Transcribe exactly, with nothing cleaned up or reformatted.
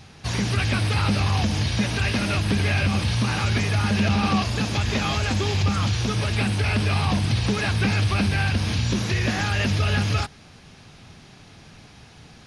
Fracasado, este año no sirvieron para olvidarlo. La patria o la tumba no fue cayendo. Juraste defender tus ideales con las manos.